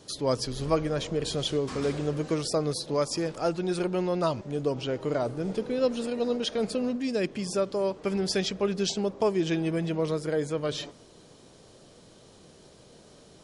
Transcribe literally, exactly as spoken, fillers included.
sytuację. Z uwagi na śmierć naszego kolegi no wykorzystano sytuację, ale to nie zrobiono nam niedobrze jako radnym, tylko niedobrze zrobiono mieszkańcom Lublina i PiS za to w pewnym sensie politycznym odpowie, jeżeli nie będzie można zrealizować